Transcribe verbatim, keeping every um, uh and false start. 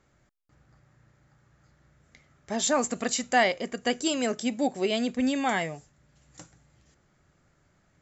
пожалуйста прочитай это такие мелкие буквы я не понимаю